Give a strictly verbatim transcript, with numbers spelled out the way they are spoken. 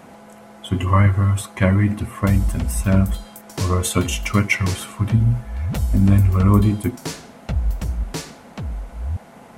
The drivers carried the freight themselves over such treacherous footing and then reloaded the